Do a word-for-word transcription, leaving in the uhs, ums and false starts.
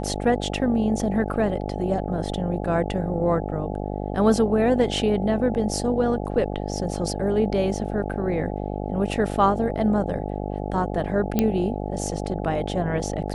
stretched her means and her credit to the utmost in regard to her wardrobe, and was aware that she had never been so well equipped since those early days of her career in which her father and mother had thought that her beauty, assisted by a generous